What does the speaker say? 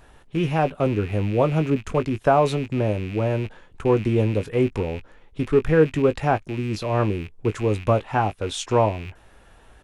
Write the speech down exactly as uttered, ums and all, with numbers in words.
He had under him one hundred twenty thousand men when, toward the end of April, he prepared to attack Lee's army, which was but half as strong.